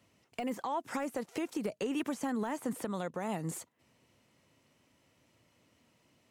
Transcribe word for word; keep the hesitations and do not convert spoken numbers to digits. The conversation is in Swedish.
And is all priced at fifty to eighty percent less than similar brands.